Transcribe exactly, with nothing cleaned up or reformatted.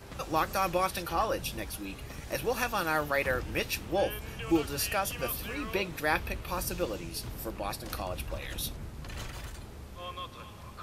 Locked On Boston College next week, as we'll have on our writer Mitch Wolf, who will discuss the three big draft pick possibilities for Boston College players.